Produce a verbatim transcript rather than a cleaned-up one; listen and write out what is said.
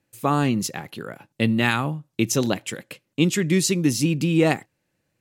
defines Acura. And now it's electric. Introducing the Z D X,